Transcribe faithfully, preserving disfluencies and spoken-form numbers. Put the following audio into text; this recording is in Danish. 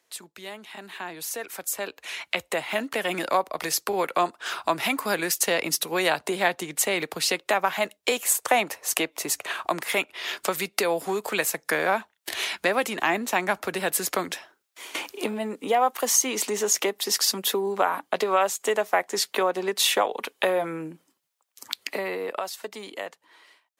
Thubiang, han har jo selv fortalt, at da han blev ringet op og blev spurgt om, om han kunne have lyst til at instruere det her digitale projekt, der var han ekstremt skeptisk omkring, hvorvidt det overhovedet kunne lade sig gøre. Hvad var dine egne tanker på det her tidspunkt? Jamen, jeg var præcis lige så skeptisk, som Tue var, og det var også det, der faktisk gjorde det lidt sjovt. Øhm, øh, også fordi, at